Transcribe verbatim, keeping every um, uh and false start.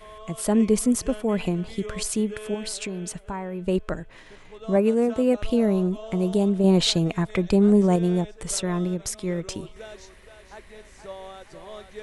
At some distance before him, he perceived four streams of fiery vapor, regularly appearing and again vanishing after dimly lighting up the surrounding obscurity.